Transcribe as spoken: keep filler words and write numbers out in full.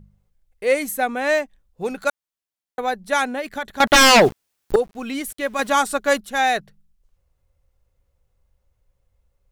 एहि समय हुनकर दरवज्जा नहि खटखटाउ। ओ पुलिसकेँ बजा सकैत छथि।